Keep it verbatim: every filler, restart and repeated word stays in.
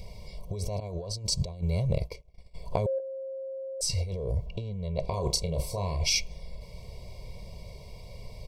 was that I wasn't dynamic. I was a hitter, in and out in a flash.